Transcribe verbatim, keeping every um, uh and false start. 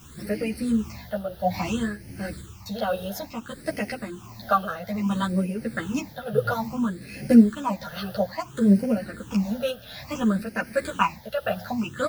phải quay phim rồi mình còn phải uh, chỉ đạo diễn xuất cho tất cả các bạn còn lại, tại vì mình là người hiểu kịch bản nhất, đó là đứa con của mình. Từng cái lời thoại hàng thuộc khác, từng cái lời thoại của từng diễn viên, thế là mình phải tập với các bạn để các bạn không bị cướp